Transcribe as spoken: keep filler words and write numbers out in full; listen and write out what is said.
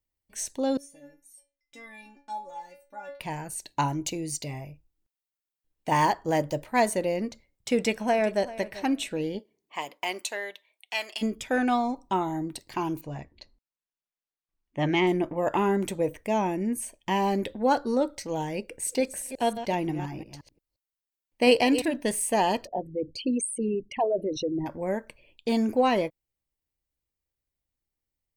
explosives during a live broadcast on Tuesday. That led the president to declare that the country had entered an internal armed conflict. The men were armed with guns and what looked like sticks of dynamite. They entered the set of the T C television network in Guayaquil.